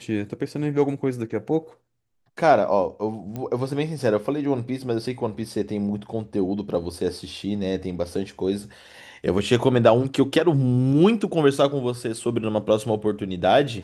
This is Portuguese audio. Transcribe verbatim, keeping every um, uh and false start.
Tia, tá pensando em ver alguma coisa daqui a pouco? Cara, ó, eu vou, eu vou ser bem sincero, eu falei de One Piece, mas eu sei que One Piece tem muito conteúdo pra você assistir, né? Tem bastante coisa. Eu vou te recomendar um que eu quero muito conversar com você sobre numa próxima oportunidade,